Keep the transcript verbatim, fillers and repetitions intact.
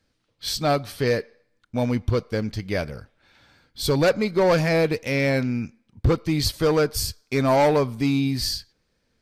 snug fit when we put them together. So let me go ahead and put these fillets in all of these